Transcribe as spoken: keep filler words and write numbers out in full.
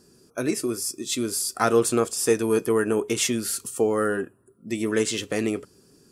At least it was she was adult enough to say there were there were no issues for the relationship ending.